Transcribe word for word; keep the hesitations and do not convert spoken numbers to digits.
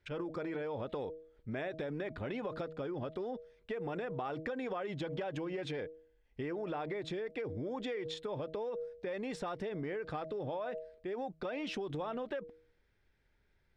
શરૂ કરી રહ્યો હતો. મેં તેમને ઘણી વખત કહ્યું હતું કે મને બાલ્કનીવાળી જગ્યા જોઈએ છે. એવું લાગે છે કે હું જે ઈચ્છતો હતો તેની સાથે મેળ ખાતું હોય તેવું કંઈ શોધવાનો તે